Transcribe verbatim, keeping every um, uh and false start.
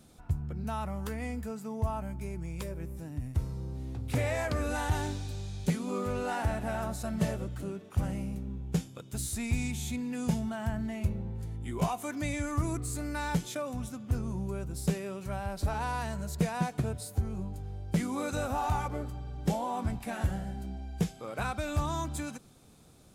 but not a ring, cause the water gave me everything. Caroline, you were a lighthouse I never could claim, but the sea, she knew my name. You offered me roots and I chose the blue, where the sails rise high and the sky cuts through. You were the harbor, warm and kind, but I belong to the